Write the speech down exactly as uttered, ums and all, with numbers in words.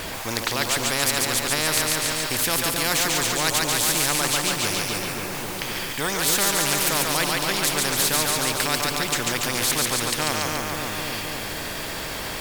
When the collection basket was passed, he felt that the usher was watching to see how much he gave. During the sermon, he felt mighty pleased with himself when he caught the preacher making a slip of the tongue.